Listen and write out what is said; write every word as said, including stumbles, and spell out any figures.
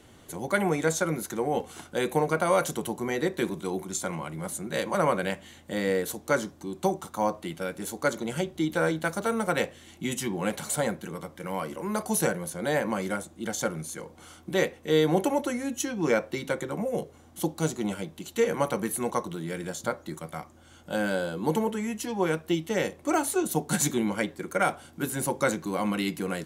他にもいらっしゃるんですけども、えー、この方はちょっと匿名でということでお送りしたのもありますんで、まだまだね、えー、速稼塾と関わっていただいて、速稼塾に入っていただいた方の中で YouTube をねたくさんやってる方っていうのはいろんな個性ありますよね。まあいら、いらっしゃるんですよ。で、えー、もともと YouTube をやっていたけども速稼塾に入ってきてまた別の角度でやりだしたっていう方、もともと YouTube をやっていてプラス速稼塾にも入ってるから別に速稼塾はあんまり影響ない